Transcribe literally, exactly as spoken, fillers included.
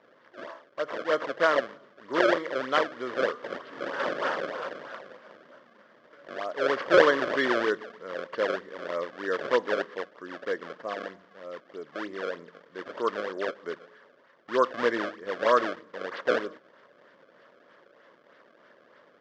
That's, that's a kind of gritty and night dessert. Uh, it was still in to be here, uh, Teddy, and uh, we are so grateful for you taking the time uh, to be here and the extraordinary work that your committee has already uh, started